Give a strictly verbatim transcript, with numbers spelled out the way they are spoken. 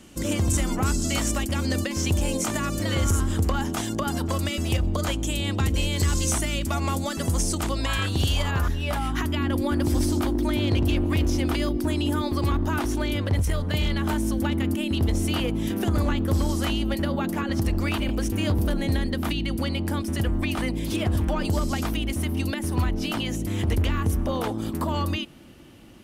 Hits and rock this like I'm the best, you can't stop this. But, but, but maybe a bullet can. By then I'll be saved by my wonderful Superman, yeah. I got a wonderful super plan to get rich and build plenty homes on my pop's land. But until then I hustle like I can't even see it. Feeling like a loser even though I college degreed, but still feeling undefeated when it comes to the reason. Yeah, boy, you up like fetus if you mess with my genius. The gospel, call me